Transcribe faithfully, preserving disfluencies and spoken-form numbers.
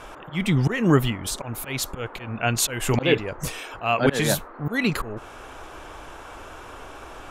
you do written reviews on Facebook and, and social I media, uh, which do, is yeah. really cool.